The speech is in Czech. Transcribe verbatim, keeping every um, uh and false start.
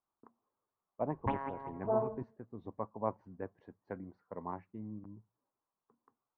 Pane komisaři, nemohl byste to zopakovat zde před celým shromážděním?